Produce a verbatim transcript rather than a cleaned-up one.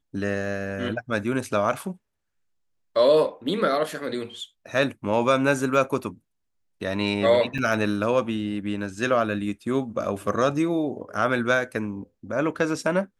ل- مم. لاحمد يونس لو عارفه. اه، مين ما يعرفش احمد يونس؟ حلو، ما هو بقى منزل بقى كتب، يعني اه. بعيدا عن اللي هو بي بينزله على اليوتيوب او في الراديو، عامل بقى كان بقاله كذا سنة